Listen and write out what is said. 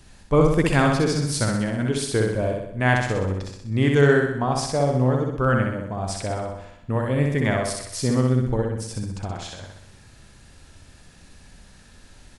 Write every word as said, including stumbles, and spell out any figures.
Both the Countess and Sonia understood that, naturally, neither Moscow nor the burning of Moscow nor anything else could seem of importance to Natasha.